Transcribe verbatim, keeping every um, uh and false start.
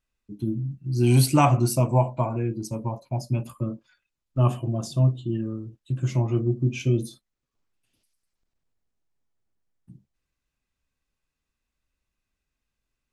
de- c'est juste l'art de savoir parler, de savoir transmettre euh, l'information qui, euh, qui peut changer beaucoup de choses.